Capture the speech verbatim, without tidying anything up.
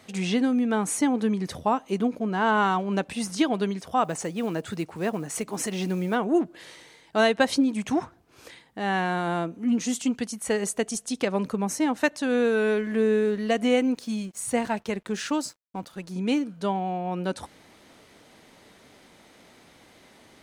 du génome humain, c'est en deux mille trois, et donc on a, on a pu se dire en deux mille trois, ah bah ça y est, on a tout découvert, on a séquencé le génome humain, ouh, on n'avait pas fini du tout. Euh, une, juste une petite statistique avant de commencer. En fait, euh, le, l'A D N qui sert à quelque chose, entre guillemets, dans notre